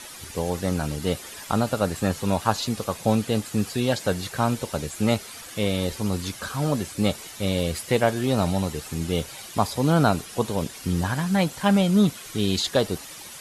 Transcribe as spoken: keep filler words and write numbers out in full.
当然なので、あなたがですね、その発信とかコンテンツに費やした時間とかですね、えー、その時間をですね、えー、捨てられるようなものですんで、まあそのようなことにならないために、えー、しっかりと